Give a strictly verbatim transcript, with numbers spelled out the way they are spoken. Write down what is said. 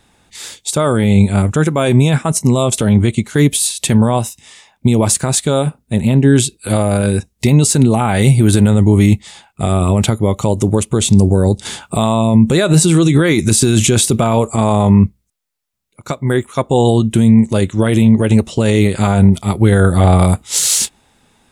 Starring, uh, directed by Mia Hansen-Løve, starring Vicky Krieps, Tim Roth, Mia Wasikowska, and Anders uh, Danielsen Lai. He was in another movie uh, I want to talk about called The Worst Person in the World. Um, but yeah, this is really great. This is just about um, a couple, married couple doing like writing writing a play on uh, where uh,